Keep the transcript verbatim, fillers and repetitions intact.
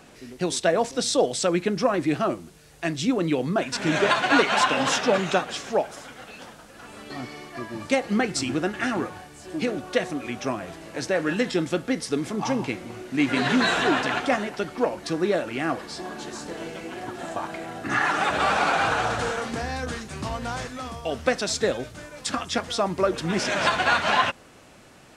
He'll stay off the sauce so he can drive you home, and you and your mate can get blitzed on strong Dutch froth. Get matey with an Arab. He'll definitely drive, as their religion forbids them from drinking, leaving you free to gannet the grog till the early hours. Fuck. Or better still, touch up some bloke's missus.